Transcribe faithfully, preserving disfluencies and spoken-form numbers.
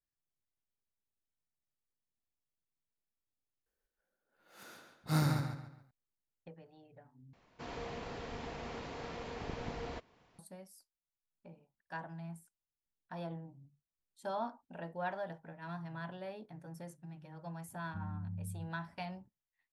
Qué peligro. Entonces, eh, carnes, hay algún... Yo recuerdo los programas de Marley, entonces me quedó como esa, esa imagen